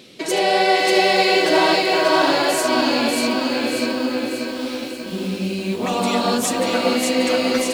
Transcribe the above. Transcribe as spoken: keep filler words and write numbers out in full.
He was